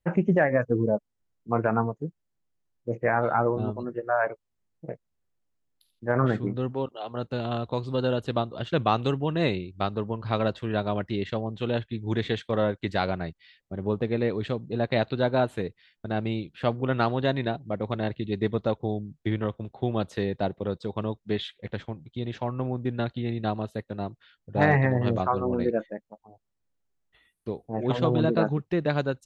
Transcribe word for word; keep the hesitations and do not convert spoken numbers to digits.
আর কি কি জায়গা আছে ঘোরার তোমার জানা মতে, দেশে আর আর অন্য আম, কোনো জেলা এরকম জানো নাকি? সুন্দরবন আমরা তো আহ, কক্সবাজার আছে, বান্দ- আসলে বান্দরবনে বান্দরবন, খাগড়াছড়ি, রাঙামাটি এসব অঞ্চলে আর কি ঘুরে শেষ করার আর কি জায়গা নাই। মানে বলতে গেলে ওইসব এলাকায় এত জায়গা আছে, মানে আমি সবগুলো নামও জানি না, বাট ওখানে আর কি যে দেবতা খুম, বিভিন্ন রকম খুম আছে, তারপরে হচ্ছে ওখানেও বেশ একটা স্বর্ণ- কি জানি স্বর্ণ মন্দির না কি জানি নাম আছে একটা নাম, ওটা হ্যাঁ তো হ্যাঁ মনে হয় হ্যাঁ, স্বর্ণ বান্দরবনে। মন্দির আছে একটা, হ্যাঁ। তো হ্যাঁ, স্বর্ণ ওইসব মন্দির এলাকা আছে। ঘুরতে দেখা যাচ্ছে